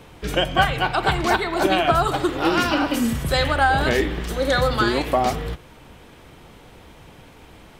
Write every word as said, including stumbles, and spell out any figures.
Right. Okay, we're here with Meepo. Say what up. Okay. We're here with Mike.